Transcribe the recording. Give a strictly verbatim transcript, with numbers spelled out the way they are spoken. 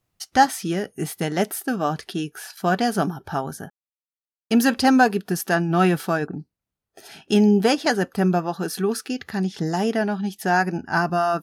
Das hier ist der letzte Wortkeks vor der Sommerpause. Im September gibt es dann neue Folgen. In welcher Septemberwoche es losgeht, kann ich leider noch nicht sagen, aber